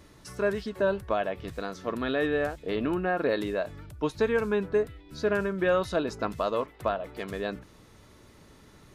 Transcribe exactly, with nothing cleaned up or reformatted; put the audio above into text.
muestra digital para que transforme la idea en una realidad. Posteriormente serán enviados al estampador para que mediante